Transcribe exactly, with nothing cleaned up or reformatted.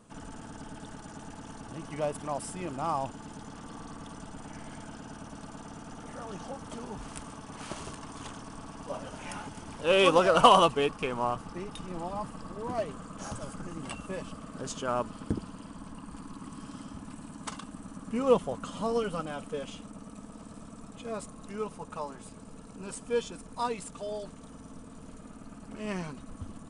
I think you guys can all see him now. I really hope to. Look at that. Hey, look, look at how oh, the bait came off. Bait came off right as I was hitting the fish. Nice job. Beautiful colors on that fish. Just beautiful colors. And this fish is ice cold. Man,